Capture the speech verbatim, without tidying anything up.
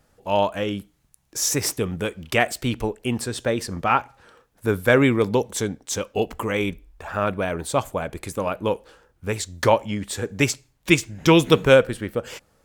or a system that gets people into space and back, they're very reluctant to upgrade hardware and software because they're like, look, this got you to this. This does the purpose we.